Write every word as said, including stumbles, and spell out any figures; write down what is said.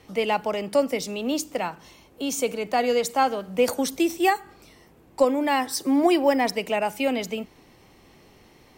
de la por entonces ministra y secretario de Estado de Justicia, con unas muy buenas declaraciones de